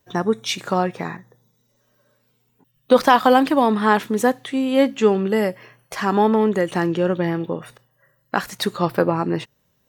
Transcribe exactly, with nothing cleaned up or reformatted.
نبود چی کار کرد. دختر خالم که با هم حرف میزد توی یه جمله تمام اون دلتنگی ها رو به هم گفت. وقتی تو کافه با هم نشد